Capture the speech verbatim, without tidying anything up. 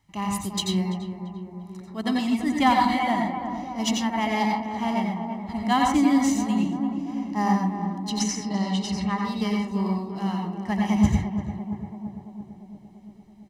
Gast June， 我的名字叫 Helen， Je m'appelle Helen， 很高兴认识你。呃，就是呃，je suis ravie de vous connaître。